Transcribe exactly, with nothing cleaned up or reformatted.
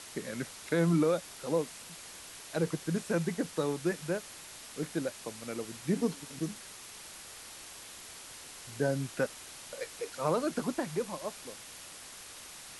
يعني فاهم اللي هو خلاص. انا كنت لسه هديك التوضيح ده، قلت لا طب ما انا لو اديته التوضيح ده انت خلاص انت كنت هتجيبها اصلا.